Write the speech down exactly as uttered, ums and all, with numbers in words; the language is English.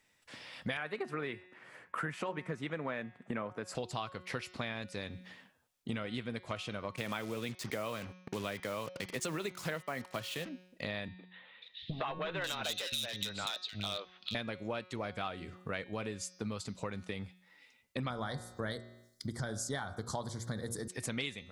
Man, I think it's really crucial because even when, you know, this whole talk of church plant and, you know, even the question of, okay, am I willing to go and will I go? Like, it's a really clarifying question, and about whether or not I get sent or not, of, and like, what do I value, right? What is the most important thing in my life, right? Because yeah, the call to church plant, it's, it's, it's amazing.